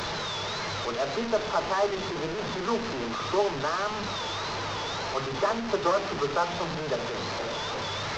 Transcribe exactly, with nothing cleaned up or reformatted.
Und erbittert verteidigte Felice Luque im Sturm nahm und die ganze deutsche Besatzung niederkämpfte.